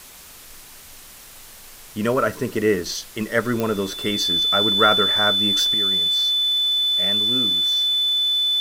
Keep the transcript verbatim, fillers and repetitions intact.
You know what I think it is? In every one of those cases, I would rather have the experience and lose